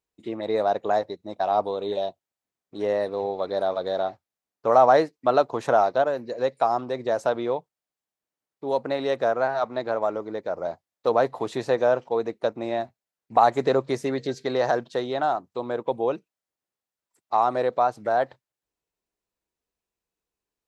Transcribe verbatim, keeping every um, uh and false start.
कि मेरी work life इतनी ख़राब हो रही है, ये वो वगैरह वगैरह। थोड़ा भाई मतलब खुश रहा कर, देख काम देख जैसा भी हो, तू अपने लिए कर रहा है, अपने घर वालों के लिए कर रहा है, तो भाई खुशी से कर, कोई दिक्कत नहीं है। बाकी तेरे को किसी भी चीज़ के लिए हेल्प चाहिए ना तो मेरे को बोल, आ मेरे पास बैठ,